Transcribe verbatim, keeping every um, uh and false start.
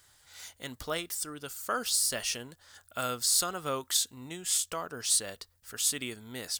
and played through the first session of Son of Oak's new starter set for City of Mist,